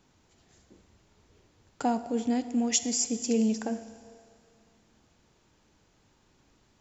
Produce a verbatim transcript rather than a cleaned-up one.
как узнать мощность светильника